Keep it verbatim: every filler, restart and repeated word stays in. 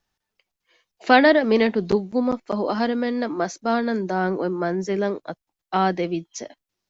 ފަނަރަ މިނެޓު ދުއްވުމަށް ފަހު އަހަރެމެންނަށް މަސްބާނަން ދާން އޮތް މަންޒިލަށް އާދެވިއްޖެ